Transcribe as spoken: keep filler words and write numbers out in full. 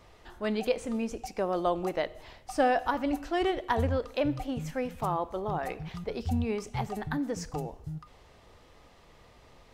when you get some music to go along with it. So I've included a little M P three file below that you can use as an underscore.